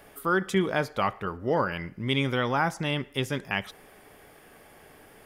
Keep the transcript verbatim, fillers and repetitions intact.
referred to as Doctor Warren, meaning their last name isn't actually